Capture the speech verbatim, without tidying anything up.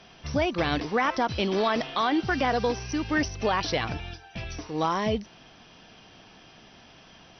Playground wrapped up in one unforgettable super splashdown. Slides,